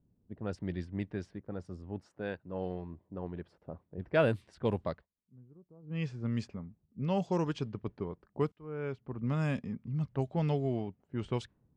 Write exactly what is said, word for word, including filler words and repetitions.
Викаме с миризмите, свикване с звуците. Много, много ми липсва това. И така де, скоро пак. Между другото, аз винаги се замислям. Много хора обичат да пътуват, което е, според мен, има толкова много философски